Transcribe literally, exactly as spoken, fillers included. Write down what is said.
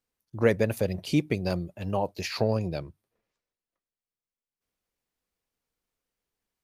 great benefit in keeping them and not destroying them.